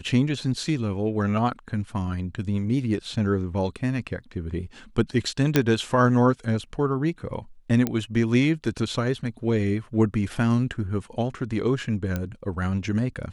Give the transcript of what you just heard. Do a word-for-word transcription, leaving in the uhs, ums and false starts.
Changes in sea level were not confined to the immediate center of the volcanic activity, but extended as far north as Puerto Rico, and it was believed that the seismic wave would be found to have altered the ocean bed around Jamaica.